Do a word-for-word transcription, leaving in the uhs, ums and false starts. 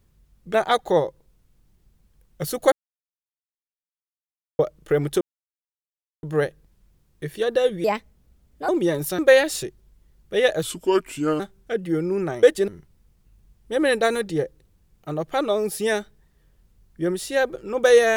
na akɔ asukɔ prɛmuto brɛ efiada wia na mmiɛnsa bɛyɛ hye bɛyɛ asukɔ atua aduonu nan bɛgyina memene da no deɛ anɔpa nɔnsia wiemhyia no bɛyɛ